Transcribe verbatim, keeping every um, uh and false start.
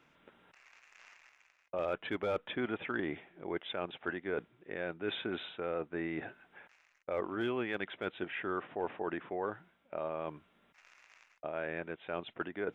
uh, to about two to three, which sounds pretty good. And this is uh, the uh, really inexpensive Shure four forty-four, um, uh, and it sounds pretty good.